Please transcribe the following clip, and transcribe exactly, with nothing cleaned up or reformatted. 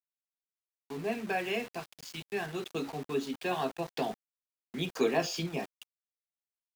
Au même ballet participait un autre compositeur important, Nicolas Signac.